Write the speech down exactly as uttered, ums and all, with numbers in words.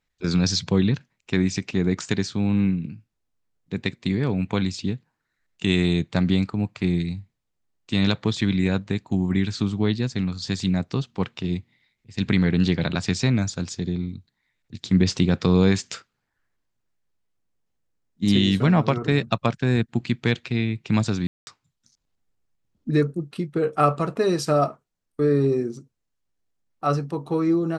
Entonces no es spoiler, que dice que Dexter es un detective o un policía que también como que tiene la posibilidad de cubrir sus huellas en los asesinatos porque es el primero en llegar a las escenas al ser el, el que investiga todo esto. Sí, Y bueno, suena, la aparte, verdad. aparte de Puki Per, ¿qué, qué más has visto? The Bookkeeper, aparte de esa, pues hace poco vi una